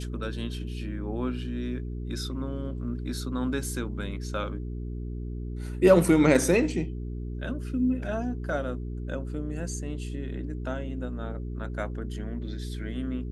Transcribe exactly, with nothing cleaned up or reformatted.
psicológico da gente de hoje, isso não, isso não desceu bem, sabe? E é um filme recente? É um filme, é, cara, é um filme recente. Ele tá ainda na, na capa de um dos streaming.